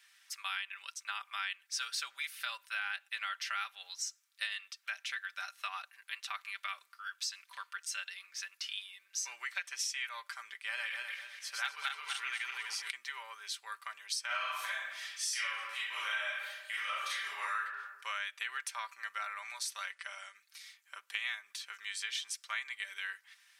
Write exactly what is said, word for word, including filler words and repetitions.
what's mine and what's not mine. So so we felt that in our travels, and that triggered that thought in talking about groups and corporate settings and teams. Well, we got to see it all come together, so that was, that was really good. Because you can do all this work on yourself and see all the people that you love do the work, but they were talking about it almost like um, a band of musicians playing together.